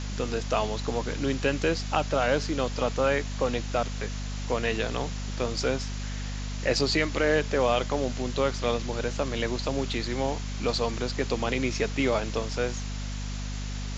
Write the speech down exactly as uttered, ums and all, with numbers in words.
donde estábamos, como que no intentes atraer, sino trata de conectarte con ella, ¿no? Entonces eso siempre te va a dar como un punto extra. A las mujeres también les gusta muchísimo los hombres que toman iniciativa, entonces